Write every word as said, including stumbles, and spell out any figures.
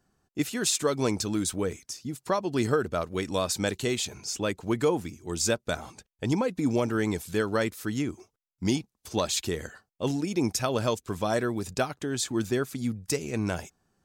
If you're struggling to lose weight, you've probably heard about weight loss medications like Wegovy or Zepbound, and you might be wondering if they're right for you. Meet PlushCare, a leading telehealth provider with doctors who are there for you day and night